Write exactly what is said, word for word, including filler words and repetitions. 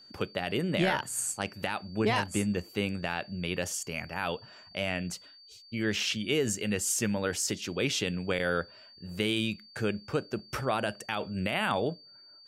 put that in there. Yes. Like that would yes. have been the thing that made us stand out. And here she is in a similar situation where they could put the product out now,